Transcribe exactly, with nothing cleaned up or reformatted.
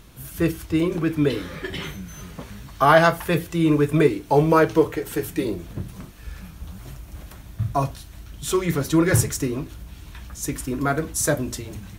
fifteen with me. I have fifteen with me on my book at fifteen. I'll sort you first. Do you want to go sixteen? sixteen. Madam, seventeen.